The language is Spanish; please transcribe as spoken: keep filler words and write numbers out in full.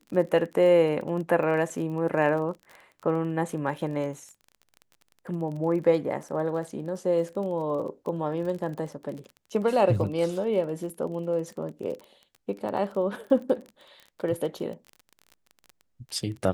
meterte un terror así muy raro con unas imágenes como muy bellas o algo así, no sé, es como, como a mí me encanta esa peli. Siempre la recomiendo y a veces todo el mundo es como que, ¿qué carajo? Pero está chida. Sí,